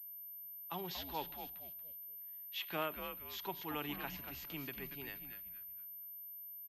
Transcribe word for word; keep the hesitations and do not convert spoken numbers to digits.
au un scop și că scopul lor e ca să te schimbe pe tine.